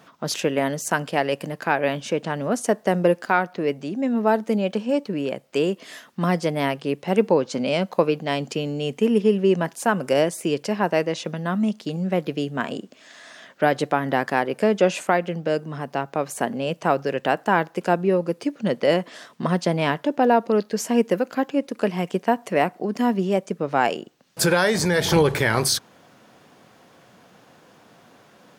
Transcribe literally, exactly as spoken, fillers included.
ඔස්ට්‍රේලියානු සංඛ්‍යාලේඛන කාර්යාංශයට අනුව සැප්තැම්බර් කාර්තුවේදී මෙම වර්ධනයට හේතු වී ඇත්තේ මහජනයාගේ පරිභෝජනය කොවිඩ් නයින්ටීන් නීති ලිහිල්වීමත් සමග සියයට හතයි දශම නවයකින් වැඩිවීමයි. රාජ්‍ය පාණ්ඩාකාරික ජොෂ් ෆ්‍රයිඩන්බර්ග් මහතා පවසන්නේ තවදුරටත් ආර්ථික අභියෝග තිබුණද මහජනයාට බලාපොරොත්තු සහිතව කටයුතු කළ හැකි තත්ත්වයක් උදා වී ඇති බවයි. Today's national accounts